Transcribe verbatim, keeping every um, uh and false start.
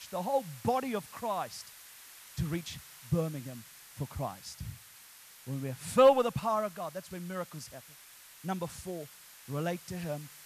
the whole body of Christ to reach Birmingham for Christ. When we are filled with the power of God, that's when miracles happen. Number four, relate to Him